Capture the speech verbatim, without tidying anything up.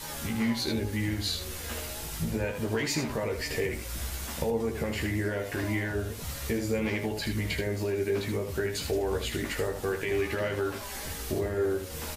use and abuse that the racing products take all over the country year after year is then able to be translated into upgrades for a street truck or a daily driver, where